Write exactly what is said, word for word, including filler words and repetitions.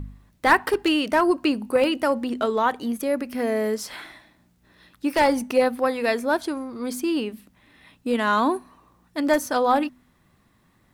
That could be, that would be great. That would be a lot easier because you guys give what you guys love to receive, you know? And that's a lot. E-